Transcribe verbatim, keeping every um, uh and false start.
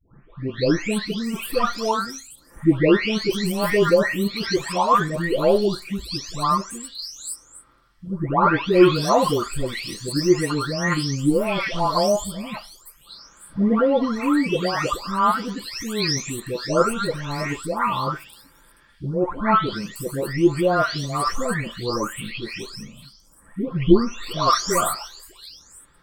Did they think that he was trustworthy? Did they think that he had their best interests at heart and that he always keeps his promises? The Bible shows in all those cases that it is a resounding yes on all counts. And the more we read about the positive experiences that others have had with God, the more confidence that that gives us in our present relationship with Him. It boosts our trust.